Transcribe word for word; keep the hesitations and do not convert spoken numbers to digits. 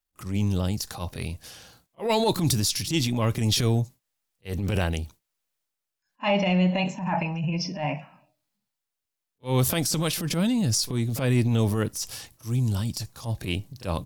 green light copy. A warm welcome to the Strategic Marketing Show, Aidan Bidani. Hi David, thanks for having me here today. Well, thanks so much for joining us. Well, you can find Aidan over at green light copy dot